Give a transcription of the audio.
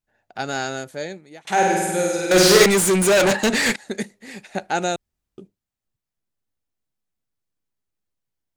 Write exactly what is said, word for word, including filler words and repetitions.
انا انا فاهم يا حارس، نجيني الزنزانة. انا